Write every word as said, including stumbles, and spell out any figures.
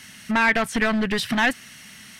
Maar dat ze dan er dus vanuit